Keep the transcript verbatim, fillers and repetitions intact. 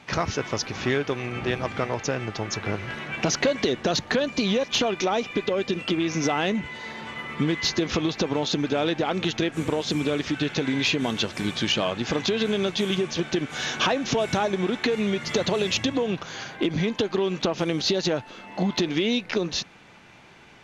Kraft etwas gefehlt, um den Abgang auch zu Ende tun zu können. Das könnte, das könnte jetzt schon gleichbedeutend gewesen sein mit dem Verlust der Bronzemedaille, der angestrebten Bronzemedaille für die italienische Mannschaft, liebe Zuschauer. Die Französinnen natürlich jetzt mit dem Heimvorteil im Rücken, mit der tollen Stimmung im Hintergrund auf einem sehr, sehr guten Weg. Und